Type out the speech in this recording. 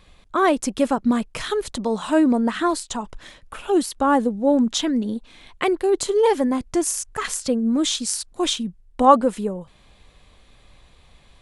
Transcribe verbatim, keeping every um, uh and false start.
I to give up my comfortable home on the housetop, close by the warm chimney, and go to live in that disgusting, mushy, squashy bog of yours.